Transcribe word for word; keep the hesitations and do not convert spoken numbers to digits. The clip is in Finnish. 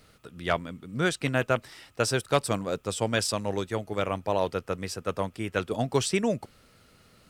Ja myöskin näitä, tässä just katson, että somessa on ollut jonkun verran palautetta, missä tätä on kiitelty. Onko sinun